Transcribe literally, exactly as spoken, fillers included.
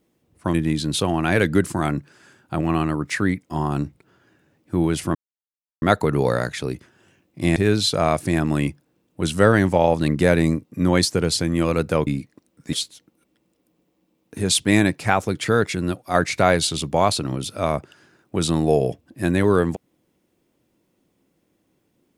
from communities and so on. I had a good friend I went on a retreat on who was from Ecuador, actually, and his uh, family was very involved in getting Nuestra Señora del the Hispanic Catholic Church in the Archdiocese of Boston was uh, was in Lowell, and they were involved